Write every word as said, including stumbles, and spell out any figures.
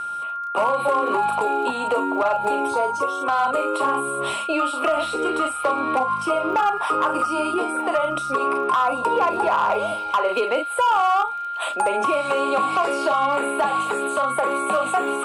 Powolutku i dokładnie przecież mamy czas. Już wreszcie czystą płcie mam. A gdzie jest ręcznik? Ajajaj. Ale wiemy co? Będziemy nią potrząsać, wstrząsać, wstrząsać.